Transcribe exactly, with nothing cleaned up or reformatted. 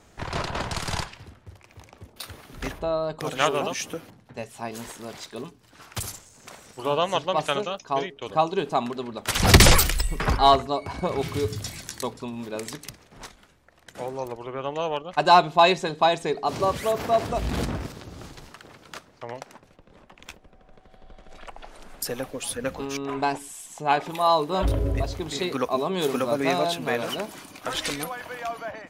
Hatta koşuyor. Düştü. Dead Silence'la çıkalım. Burada adam var lan bir tane daha. Kal kaldırıyor tam burada burada. Ağzına okuyor. Soktum birazcık. Allah Allah burada bir adam daha vardı. Hadi abi fire sale fire sale atla atla atla atla. Tamam. Sele koş sele koş. Hmm, ben selfie'mi aldım. Başka bir şey Glo alamıyorum global zaten. Global wave açın beyler. Açtım mı?